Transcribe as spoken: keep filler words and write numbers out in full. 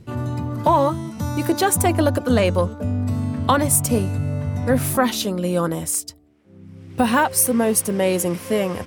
Or you could just take a look at the label. Honest tea. Refreshingly honest. Perhaps the most amazing thing